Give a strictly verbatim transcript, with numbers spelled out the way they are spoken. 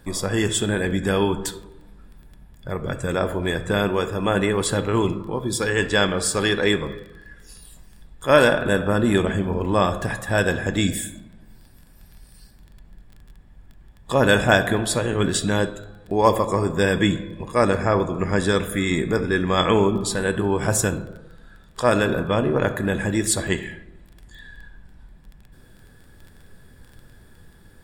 في صحيح سنن أبي داود أربعة آلاف ومئتان وثمانية وسبعون، وفي صحيح الجامع الصغير أيضا. قال الألباني رحمه الله تحت هذا الحديث: قال الحاكم صحيح الإسناد ووافقه الذهبي. وقال الحافظ ابن حجر في بذل الماعون سنده حسن. قال الألباني ولكن الحديث صحيح.